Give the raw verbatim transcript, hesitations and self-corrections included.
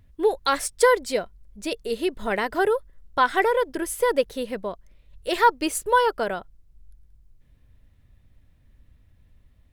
ମୁଁ ଆଶ୍ଚର୍ଯ୍ୟ ଯେ ଏହି ଭଡ଼ାଘରୁ ପାହାଡ଼ର ଦୃଶ୍ୟ ଦେଖିହେବ। ଏହା ବିସ୍ମୟକର!